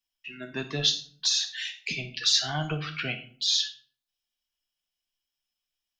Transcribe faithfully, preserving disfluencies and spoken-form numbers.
In the distance came the sound of trains.